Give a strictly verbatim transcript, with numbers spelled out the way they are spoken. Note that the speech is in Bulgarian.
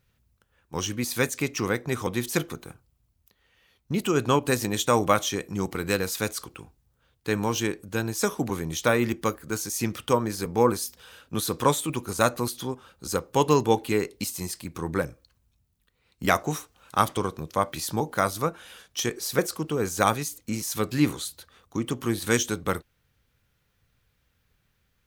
Може би светският човек не ходи в църквата. Нито едно от тези неща обаче не определя светското. Те може да не са хубави неща или пък да са симптоми за болест, но са просто доказателство за по-дълбокия истински проблем. Яков, авторът на това писмо, казва, че светското е завист и свъдливост, които произвеждат бъркотия.